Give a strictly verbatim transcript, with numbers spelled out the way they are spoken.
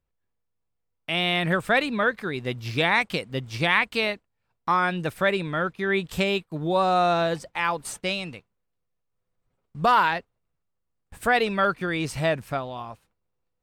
And her Freddie Mercury, the jacket, the jacket on the Freddie Mercury cake was outstanding. But Freddie Mercury's head fell off.